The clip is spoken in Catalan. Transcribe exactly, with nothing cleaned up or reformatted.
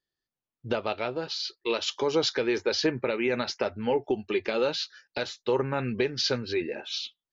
De vegades, les coses que des de sempre havien estat molt complicades es tornen ben senzilles.